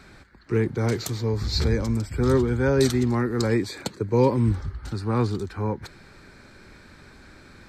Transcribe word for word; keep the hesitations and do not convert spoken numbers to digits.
Brake axles off the site on this trailer with L E D marker lights at the bottom as well as at the top.